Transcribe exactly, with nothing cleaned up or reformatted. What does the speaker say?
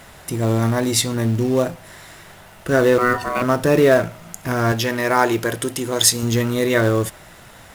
l'analisi uno e due, poi avevo materie eh, generali per tutti i corsi di ingegneria, avevo